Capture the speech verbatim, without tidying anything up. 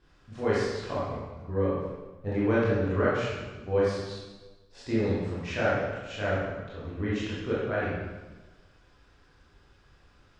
Voices talking, grove, and he went in the direction of the voices, stealing from shadow to shadow until he reached a good hiding.